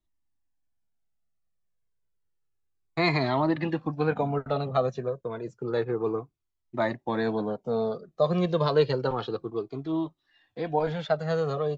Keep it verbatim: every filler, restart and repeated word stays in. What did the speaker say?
হ্যাঁ হ্যাঁ, আমাদের কিন্তু ফুটবলের কম্বোটা অনেক ভালো ছিল, তোমার স্কুল লাইফে বলো বা এর পরে বলো তো। তখন কিন্তু ভালোই খেলতাম আসলে ফুটবল, কিন্তু এই বয়সের সাথে সাথে ধরো এই